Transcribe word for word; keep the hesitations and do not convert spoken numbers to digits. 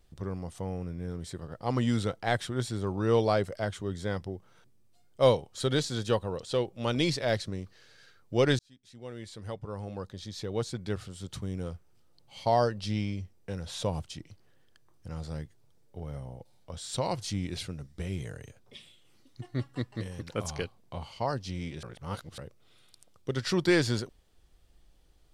Put it on my phone, and then let me see if I can. I'm going to use an actual, this is a real life actual example. Oh, so this is a joke I wrote. So my niece asked me, what is, she, she wanted me some help with her homework, and she said, what's the difference between a hard G and a soft G? And I was like, well, a soft G is from the Bay Area. And That's a, good. A hard G is right. But the truth is, is